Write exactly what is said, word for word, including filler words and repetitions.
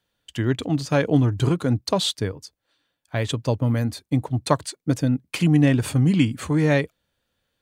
stuurt omdat hij onder druk een tas steelt. Hij is op dat moment in contact met een criminele familie voor wie hij